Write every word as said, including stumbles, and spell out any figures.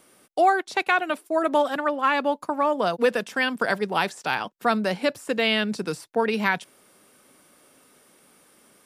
Or check out an affordable and reliable Corolla with a trim for every lifestyle, from the hip sedan to the sporty hatch.